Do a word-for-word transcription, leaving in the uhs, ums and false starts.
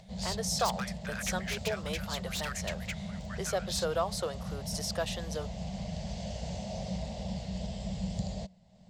and assault that some people may find offensive. This episode also includes discussions of